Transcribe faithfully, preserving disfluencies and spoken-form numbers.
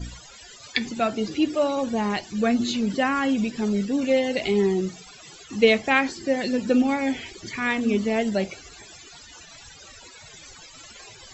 It's about these people that once you die, you become rebooted, and they're faster. The, the more time you're dead, like,